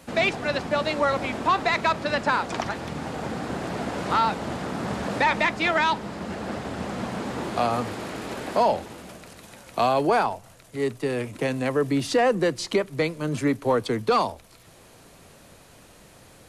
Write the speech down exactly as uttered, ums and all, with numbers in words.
Basement of this building where it'll be pumped back up to the top. Uh, back, back to you, Ralph. Uh, oh. Uh, well, it uh, can never be said that Skip Binkman's reports are dull.